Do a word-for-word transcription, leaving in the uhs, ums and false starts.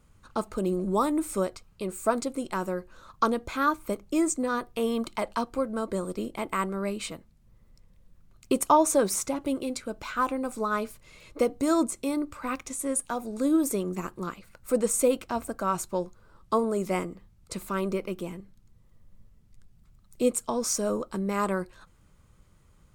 of putting one foot in front of the other on a path that is not aimed at upward mobility and admiration. It's also stepping into a pattern of life that builds in practices of losing that life for the sake of the gospel, only then to find it again. It's also a matter